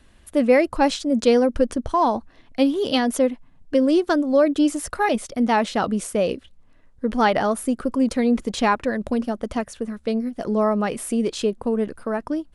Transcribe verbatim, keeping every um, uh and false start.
It's the very question the jailer put to Paul, and he answered, "Believe on the Lord Jesus Christ, and thou shalt be saved," replied Elsie, quickly turning to the chapter and pointing out the text with her finger that Laura might see that she had quoted it correctly.